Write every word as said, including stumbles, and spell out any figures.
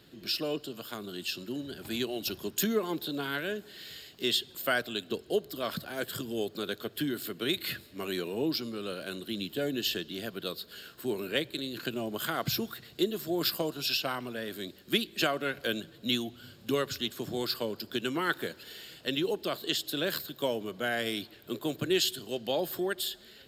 besloten, we gaan er iets aan doen. En via onze cultuurambtenaren is feitelijk de opdracht uitgerold naar de cultuurfabriek. Mario Rozenmuller en Rini Teunissen die hebben dat voor een rekening genomen. Ga op zoek in de Voorschotense samenleving. Wie zou er een nieuw dorpslied voor Voorschoten kunnen maken? En die opdracht is terechtgekomen bij een componist, Rob Balvoort.